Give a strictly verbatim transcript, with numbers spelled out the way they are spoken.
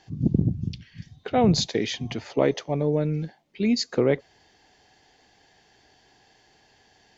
Ground station to Flight one oh one, please correct